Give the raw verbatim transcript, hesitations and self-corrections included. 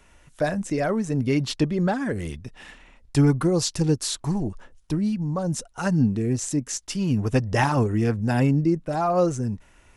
Fancy, I was engaged to be married to a girl still at school, three months under sixteen, with a dowry of ninety thousand.